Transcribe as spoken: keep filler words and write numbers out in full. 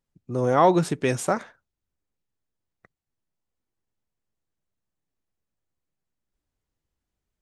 Não é algo a se pensar?